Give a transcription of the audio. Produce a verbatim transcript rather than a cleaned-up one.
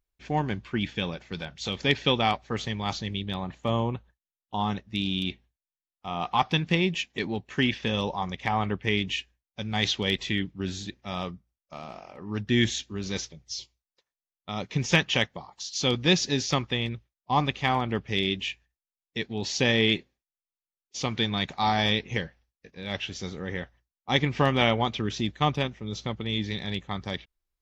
form and pre-fill it for them. So if they filled out first name, last name, email, and phone on the uh, opt-in page, it will pre-fill on the calendar page. A nice way to res uh, uh, reduce resistance. Uh, consent checkbox. So this is something on the calendar page. It will say something like, I, here, it actually says it right here. I confirm that I want to receive content from this company using any contact